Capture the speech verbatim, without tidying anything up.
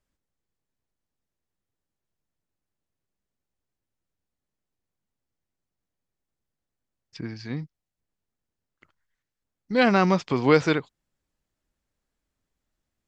Sí, sí, sí. Mira, nada más, pues voy a hacer